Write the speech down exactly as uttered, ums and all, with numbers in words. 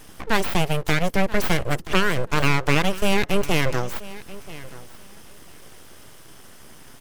by saving thirty-three percent with Prime on all body care and candles.